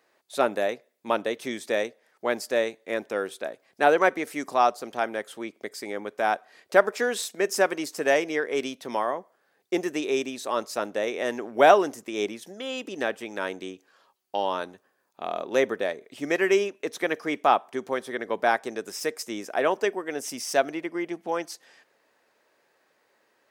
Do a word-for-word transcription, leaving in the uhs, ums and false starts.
Sunday, Monday, Tuesday, Wednesday, and Thursday. Now, there might be a few clouds sometime next week mixing in with that. Temperatures, mid seventies today, near eighty tomorrow, into the eighties on Sunday, and well into the eighties, maybe nudging ninety on uh, Labor Day. Humidity, it's going to creep up. Dew points are going to go back into the sixties. I don't think we're going to see seventy degree dew points,